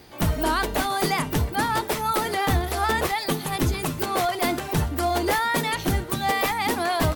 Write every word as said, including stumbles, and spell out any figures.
معقولة معقولة هذا الحكي تقوله، قول أنا أحب غيره